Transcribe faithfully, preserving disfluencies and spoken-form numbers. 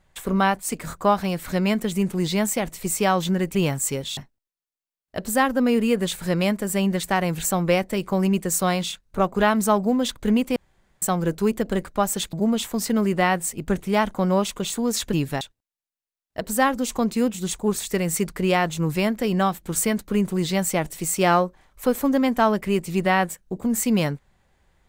formatos e que recorrem a ferramentas de inteligência artificial generativa. Apesar da maioria das ferramentas ainda estar em versão beta e com limitações, procuramos algumas que permitem a versão gratuita para que possas algumas funcionalidades e partilhar connosco as suas experiências. Apesar dos conteúdos dos cursos terem sido criados noventa e nove por cento por inteligência artificial, foi fundamental a criatividade, o conhecimento